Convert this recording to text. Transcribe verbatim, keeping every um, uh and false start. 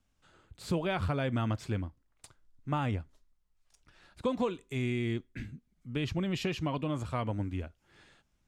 צורח עליי מהמצלמה. מה היה? אז קודם כל, ב-שמונים ושש מרדונה זכה במונדיאל.